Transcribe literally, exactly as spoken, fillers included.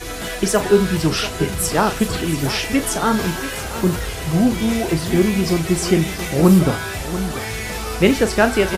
ist auch irgendwie so spitz, ja, fühlt sich irgendwie so spitz an und, und Voodoo ist irgendwie so ein bisschen runder. Wenn ich das Ganze jetzt